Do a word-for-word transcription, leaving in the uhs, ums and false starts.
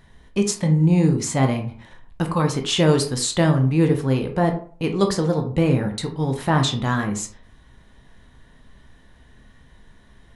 It's the new setting. Of course, it shows the stone beautifully, but it looks a little bare to old-fashioned eyes.